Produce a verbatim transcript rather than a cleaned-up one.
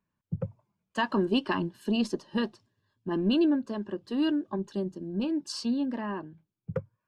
Takom wykein friest it hurd mei minimumtemperatueren omtrint de min tsien graden.